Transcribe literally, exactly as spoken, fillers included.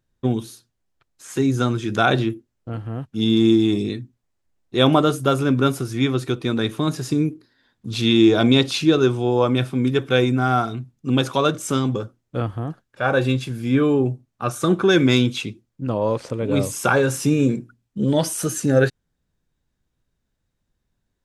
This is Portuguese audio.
uns seis anos de idade Aham. e é uma das, das lembranças vivas que eu tenho da infância, assim, de a minha tia levou a minha família para ir na numa escola de samba. Aham. Cara, a gente viu a São Clemente, Nossa, um legal. ensaio assim, nossa senhora,